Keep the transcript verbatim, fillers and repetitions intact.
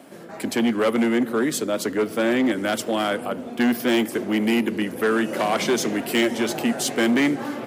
continued revenue increase, and that's a good thing, and that's why I do think that we need to be very cautious and we can't just keep spending.